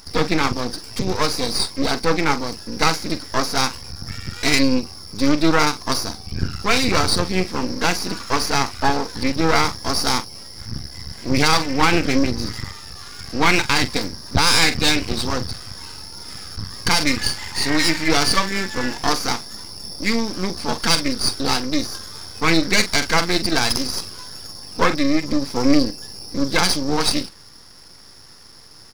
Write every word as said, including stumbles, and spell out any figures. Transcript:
talking about two ulcers. We are talking about gastric ulcer and duodenal ulcer. When you are suffering from gastric ulcer or duodenal ulcer, we have one remedy, one item. That item is what? Cabbage. So if you are suffering from ulcer, you look for cabbage like this. When you get a cabbage like this, what do you do for me? You just wash it